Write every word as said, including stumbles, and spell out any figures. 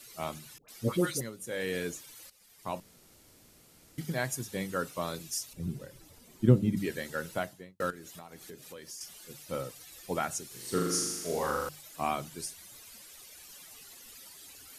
Um, the first thing I would say is probably you can access Vanguard funds anywhere. You don't need to be a Vanguard. In fact, Vanguard is not a good place to, to hold asset service or um, just